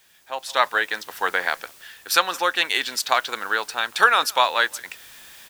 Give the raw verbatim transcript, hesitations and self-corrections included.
Help stop break-ins before they happen. If someone's lurking, agents talk to them in real time, turn on spotlights, and